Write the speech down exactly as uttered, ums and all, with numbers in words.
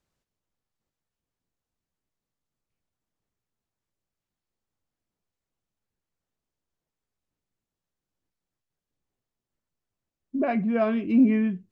Belki de hani İngiliz